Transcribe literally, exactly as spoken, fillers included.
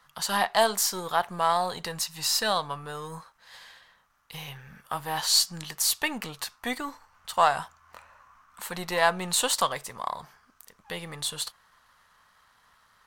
Og så har jeg altid ret meget identificeret mig med øhm, at være sådan lidt spinkelt bygget, tror jeg. Fordi det er min søster rigtig meget. Begge mine søstre.